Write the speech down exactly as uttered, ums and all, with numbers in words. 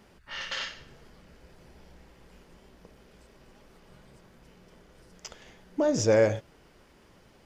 Mas é.